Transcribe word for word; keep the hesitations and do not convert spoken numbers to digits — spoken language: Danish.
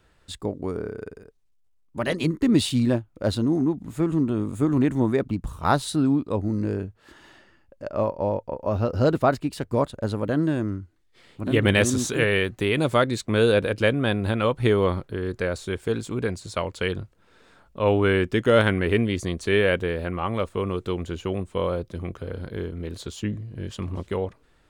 Skov, øh, hvordan endte det med Sheila? Altså nu, nu følte hun, følte hun lidt, hun var ved at blive presset ud, og hun øh, og, og, og havde det faktisk ikke så godt. Altså hvordan... Øh, hvordan Jamen altså, øh, det ender faktisk med, at, at landmanden han ophæver øh, deres fælles uddannelsesaftale. Og øh, det gør han med henvisning til, at øh, han mangler at få noget dokumentation for, at øh, hun kan øh, melde sig syg, øh, som hun har gjort.